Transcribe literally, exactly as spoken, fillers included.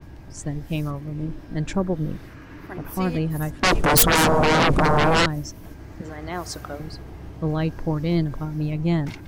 then came over me and troubled me, but hardly had I felt this over my eyes, as I now suppose. The light poured in upon me again,